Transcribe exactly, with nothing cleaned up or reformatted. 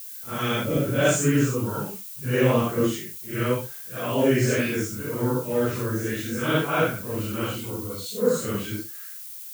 Uh, but the best leaders of the world, they all have coaching, you know? All the executives that work large organizations, and I've, I've approached not just work with sports coaches,